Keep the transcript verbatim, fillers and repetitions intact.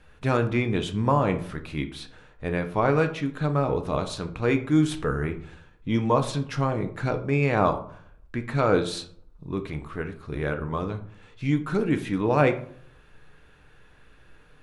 John Dean is mine for keeps, and if I let you come out with us and play gooseberry, you mustn't try and cut me out, because, looking critically at her mother, you could if you like,